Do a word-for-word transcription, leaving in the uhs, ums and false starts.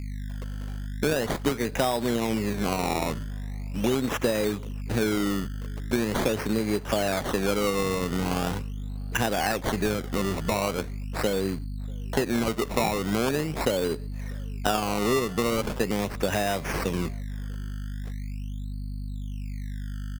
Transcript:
We had a speaker called me on uh, Wednesday who, in a social media class, and uh, had an accident on his body, so didn't make it Friday morning, so uh, we were blessed enough to have some